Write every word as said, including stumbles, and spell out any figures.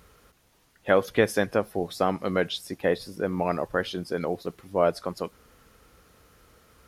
Healthcare Center for some emergency cases and mine operations and also provides consultation.